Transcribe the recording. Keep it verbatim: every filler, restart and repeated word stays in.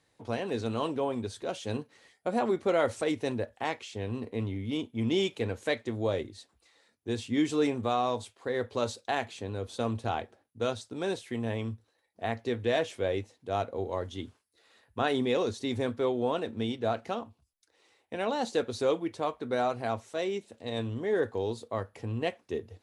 plan is an ongoing discussion of how we put our faith into action in unique and effective ways. This usually involves prayer plus action of some type, thus the ministry name active dash faith dot org. My email is steve hemphill one at me dot com. In our last episode, we talked about how faith and miracles are connected.